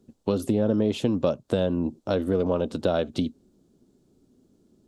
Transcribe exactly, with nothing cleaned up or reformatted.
was the animation, but then I really wanted to dive deep